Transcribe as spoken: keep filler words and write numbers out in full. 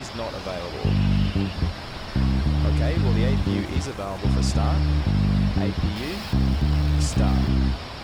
is not available. Okay, well the A P U is available for start. A P U, start.